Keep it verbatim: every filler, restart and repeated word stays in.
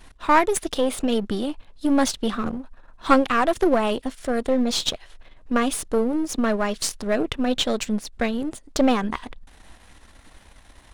Hard as the case may be, you must be hung, hung out of the way of further mischief. My spoons, my wife's throat, my children's brains demand that.